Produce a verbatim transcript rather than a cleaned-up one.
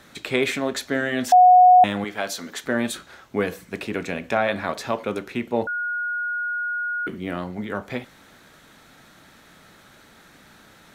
educational experience, and we've had some experience with the ketogenic diet and how it's helped other people. You know, we are paying.